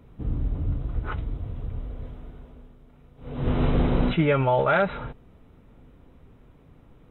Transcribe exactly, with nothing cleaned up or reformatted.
T M L S